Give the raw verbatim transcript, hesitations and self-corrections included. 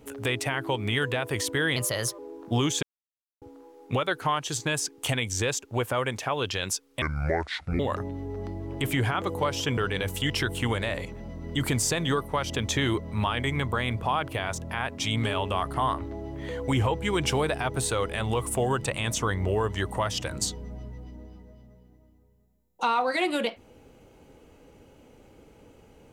They tackle near-death experiences, lucid whether consciousness can exist without intelligence, and much more. If you have a question in a future Q and A, you can send your question to minding the brain podcast at gmail dot com. We hope you enjoy the episode and look forward to answering more of your questions. Uh, we're going to go to